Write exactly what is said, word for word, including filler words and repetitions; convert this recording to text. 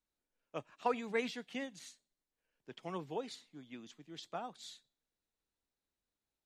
uh, how you raise your kids, the tone of voice you use with your spouse,